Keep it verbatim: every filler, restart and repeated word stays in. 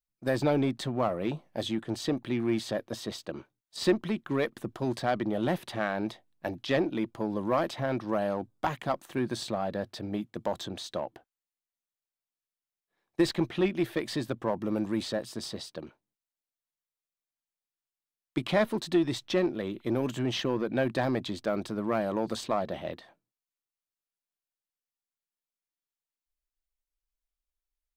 There's no need to worry, as you can simply reset the system. Simply grip the pull tab in your left hand and gently pull the right hand rail back up through the slider to meet the bottom stop. This completely fixes the problem and resets the system. Be careful to do this gently in order to ensure that no damage is done to the rail or the slider head.